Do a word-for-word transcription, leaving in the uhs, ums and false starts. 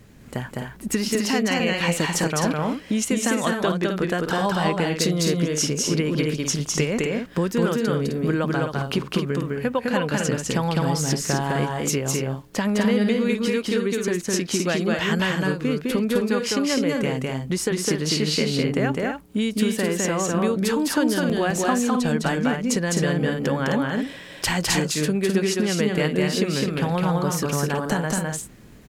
들으신 찬양의 가사처럼 이 세상 어떤 빛보다 더 밝은 주님의 빛이 우리에게 비칠 때 모든 어둠이 물러가고 기쁨을 회복하는 것을 경험할 수가 있지요. 작년에 미국의 기독교 리서치 기관인 바나그룹이 종교적 신념에 대한 리서치를 실시했는데요. 이 조사에서 미국 청소년과 성인 절반이 지난 몇 년 동안 자주 종교적 신념에 대한 의심을 경험한 것으로 나타났습니다.